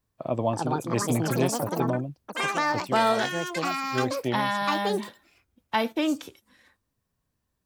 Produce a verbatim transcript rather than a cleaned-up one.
are the ones listening to this at the moment? Well, your experience. Your experience. Uh, I think. I think.